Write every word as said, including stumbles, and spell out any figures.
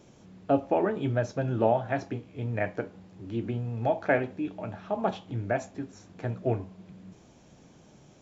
A foreign investment law has been enacted, giving more clarity on how much investors can own.